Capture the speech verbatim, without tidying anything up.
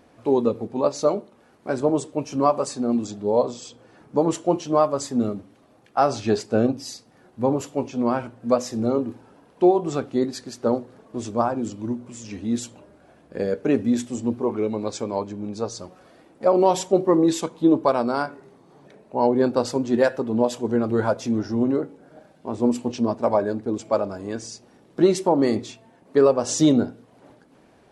toda a população, mas vamos continuar vacinando os idosos, vamos continuar vacinando as gestantes, vamos continuar vacinando todos aqueles que estão nos vários grupos de risco é, previstos no Programa Nacional de Imunização. É o nosso compromisso aqui no Paraná, com a orientação direta do nosso governador Ratinho Júnior. Nós vamos continuar trabalhando pelos paranaenses, principalmente pela vacina,